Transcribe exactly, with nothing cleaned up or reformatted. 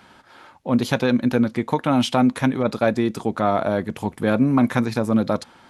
Und ich hatte im Internet geguckt und dann stand, kann über drei D Drucker äh, gedruckt werden. Man kann sich da so eine Datei